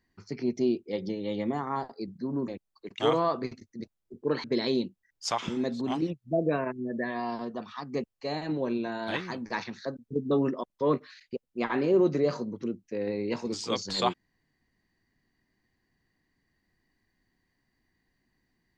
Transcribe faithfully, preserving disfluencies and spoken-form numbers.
فكره ايه يا ج- يا جماعه، ادوا له اه الكره، بت- بت- الكره بالعين. صح ما صح. تقوليش بقى ده ده محقق كام ولا ايوه حاجه عشان خد بطولة دوري الابطال. يعني ايه رودري ياخد بطوله، ياخد الكره بالظبط صح. الذهبيه؟